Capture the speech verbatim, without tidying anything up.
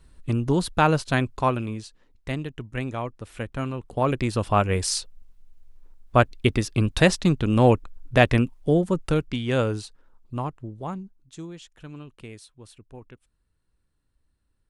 in those Palestine colonies tended to bring out the fraternal qualities of our race. But it is interesting to note that in over thirty years, not one Jewish criminal case was reported.